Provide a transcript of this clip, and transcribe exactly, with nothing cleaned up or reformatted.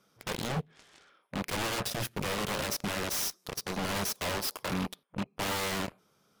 K I. Und generativ bedeutet erstmal, dass, dass was Neues rauskommt. Und bei